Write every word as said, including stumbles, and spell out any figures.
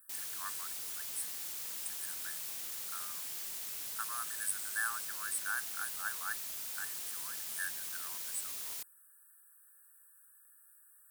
our marketplace to do it. Um, I love, I mean, there's an analogy always that I, I, I like, I enjoy the characters that are on this so-called